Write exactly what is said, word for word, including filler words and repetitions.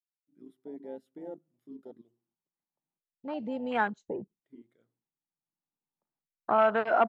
उस पे गैस पे या फुल कर लूं? नहीं, धीमी आंच पे। ठीक है। और अब